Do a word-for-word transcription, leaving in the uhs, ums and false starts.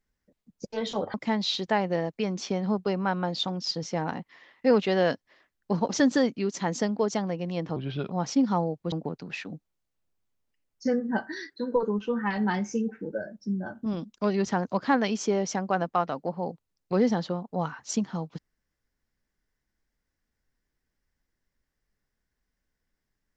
接受它。看时代的变迁会不会慢慢松弛下来，因为我觉得我甚至有产生过这样的一个念头，就是哇，幸好我不中国读书。真的，中国读书还蛮辛苦的，真的。嗯，我有想我看了一些相关的报道过后，我就想说，哇，幸好我不